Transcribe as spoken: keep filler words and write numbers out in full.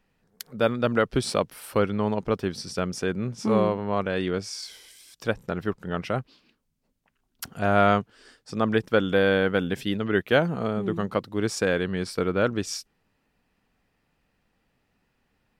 Den, den ble pusset opp for noen operativsystem siden, så mm. var det I O S tretten eller fjorten kanskje. Uh, så den har blitt veldig, veldig fin å bruke. Uh, mm. Du kan kategorisere I mye større del hvis